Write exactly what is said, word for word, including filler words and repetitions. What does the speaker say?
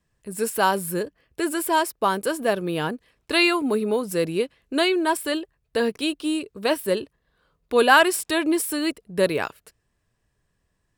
زٕ ساس زٕ تہٕ زٕ ساس پانٛژس درمیان ترٛیٚیو مُہِمو ذٔریعہٕ نٔو نسل تحقیقی ویسل پولارِسٹرنہٕ سۭتۍ دریافت۔